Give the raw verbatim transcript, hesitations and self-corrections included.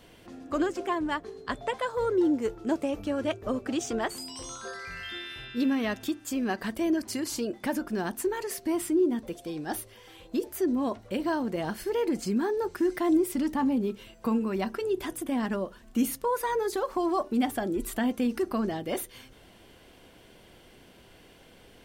この時間はあったかホーミングの提供でお送りします。今やキッチンは家庭の中心、家族の集まるスペースになってきています。いつも笑顔であふれる自慢の空間にするために、今後役に立つであろうディスポーザーの情報を皆さんに伝えていくコーナーです。